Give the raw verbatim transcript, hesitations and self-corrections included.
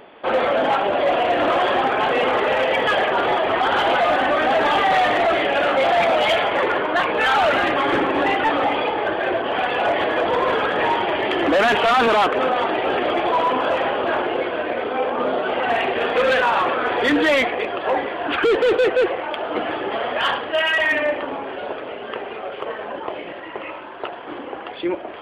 Mehmet sana Murat. İnce. Şimdi